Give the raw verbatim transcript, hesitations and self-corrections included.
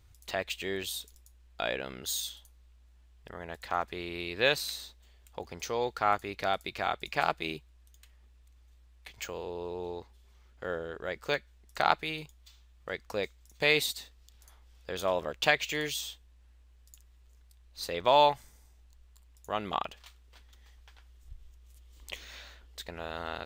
textures, items. And we're going to copy this. Hold control, copy, copy, copy, copy. Control, or right click, copy. Right click, paste. There's all of our textures. Save all. Run mod. It's gonna